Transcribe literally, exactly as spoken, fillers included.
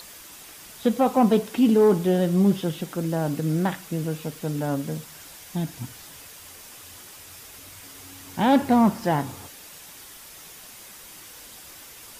Je sais pas combien de kilos de mousse au chocolat, de marque au chocolat, de... Intense. Intense.